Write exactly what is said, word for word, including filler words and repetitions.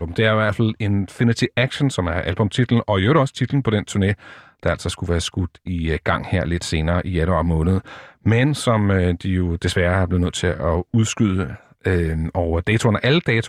Det er i hvert fald Infinity Action, som er albumtitlen, og i øvrigt også titlen på den turné, der altså skulle være skudt i gang her lidt senere i januar måned. Men som de jo desværre er blevet nødt til at udskyde, øh, og datoerne, alle datoerne